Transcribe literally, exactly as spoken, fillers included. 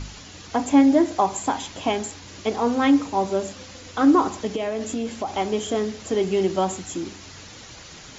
Attendance of such camps and online courses are not a guarantee for admission to the university.